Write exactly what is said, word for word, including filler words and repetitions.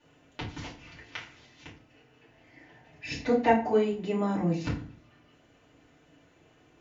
Что такое геморрой?